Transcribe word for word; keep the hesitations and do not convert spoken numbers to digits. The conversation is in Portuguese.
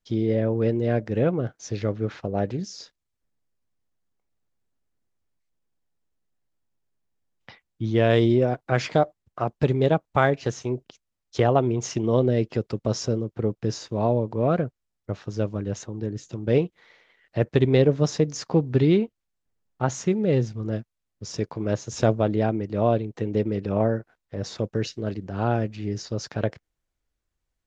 que é o eneagrama. Você já ouviu falar disso? E aí, a- acho que a, a primeira parte, assim, que que ela me ensinou, né, e que eu tô passando pro pessoal agora, para fazer a avaliação deles também, é primeiro você descobrir a si mesmo, né? Você começa a se avaliar melhor, entender melhor, é, sua personalidade, suas características,